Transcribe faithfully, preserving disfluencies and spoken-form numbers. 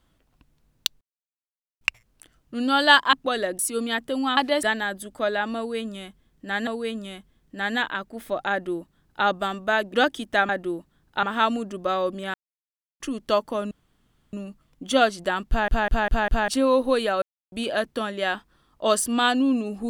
Nunɔla akpɔ le siwo miate ŋu aɖe Ghana dukɔ la mewoe nye Nanawoe nye Nana Akufo-Addo, Alban Bagbɔ, Dɔkita Mahamudu Mahamudu Bawumia, Tru Tɔkɔnu, George Dampare, Dziwoho Yawobi etɔ̃lia, Osmanu Nuhu